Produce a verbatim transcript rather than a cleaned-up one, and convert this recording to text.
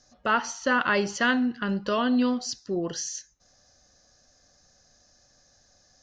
Passa ai San Antonio Spurs.